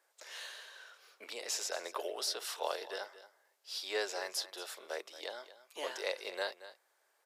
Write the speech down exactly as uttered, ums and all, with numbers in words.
Mir ist es eine große Freude, hier sein zu dürfen bei dir ja. und erinnere